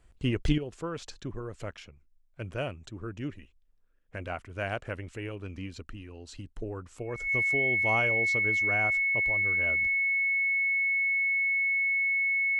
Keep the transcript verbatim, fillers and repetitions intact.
He appealed first to her affection, and then to her duty, and after that, having failed in these appeals, he poured forth the full vials of his wrath upon her head.